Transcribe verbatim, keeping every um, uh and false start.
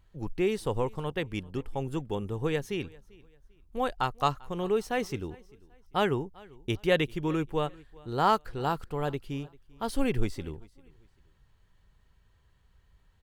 গোটেই চহৰখনতে বিদ্যুৎ সংযোগ বন্ধ হৈ আছিল। মই আকাশখনলৈ চাইছিলো আৰু এতিয়া দেখিবলৈ পোৱা লাখ লাখ তৰা দেখি আচৰিত হৈছিলোঁ।